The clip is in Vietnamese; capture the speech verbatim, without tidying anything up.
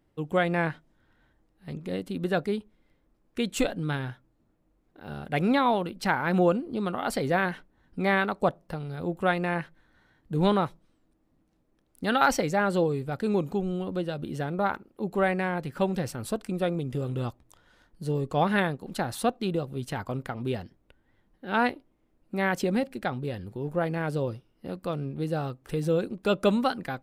Ukraine. Cái, thì bây giờ cái, cái chuyện mà uh, đánh nhau thì chả ai muốn, nhưng mà nó đã xảy ra. Nga nó quật thằng Ukraine, đúng không nào? Nếu nó đã xảy ra rồi và cái nguồn cung bây giờ bị gián đoạn, Ukraine thì không thể sản xuất kinh doanh bình thường được. Rồi có hàng cũng chả xuất đi được vì chả còn cảng biển. Đấy, Nga chiếm hết cái cảng biển của Ukraine rồi. Còn bây giờ thế giới cũng cấm vận cả